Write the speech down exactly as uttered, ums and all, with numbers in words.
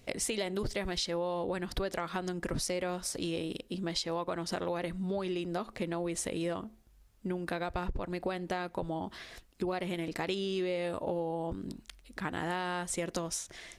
sí, la industria me llevó, bueno, estuve trabajando en cruceros y, y me llevó a conocer lugares muy lindos que no hubiese ido nunca capaz por mi cuenta, como lugares en el Caribe o Canadá, ciertos,